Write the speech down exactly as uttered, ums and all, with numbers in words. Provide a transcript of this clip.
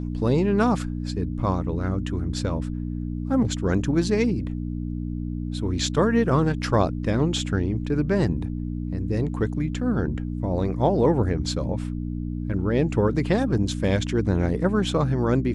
"Plain enough," said Pod aloud to himself. "I must run to his aid." So he started on a trot downstream to the bend, and then quickly turned, falling all over himself, and ran toward the cabins faster than I ever saw him run before.